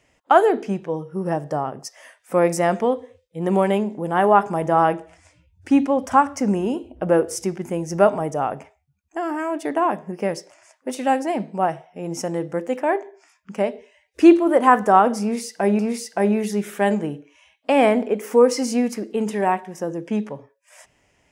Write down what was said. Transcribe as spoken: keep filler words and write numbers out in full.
other people who have dogs. For example, in the morning when I walk my dog, people talk to me about stupid things about my dog. Oh, how old's your dog? Who cares? What's your dog's name? Why? Are you going to send a birthday card? Okay. People that have dogs are usually friendly, and it forces you to interact with other people.